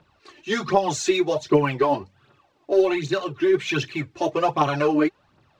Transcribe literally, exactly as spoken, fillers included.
You can't see what's going on. All these little groups just keep popping up out of nowhere.